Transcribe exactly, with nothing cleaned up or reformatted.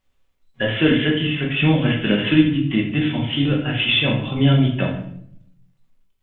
La seule satisfaction reste la solidité défensive affichée en première mi-temps.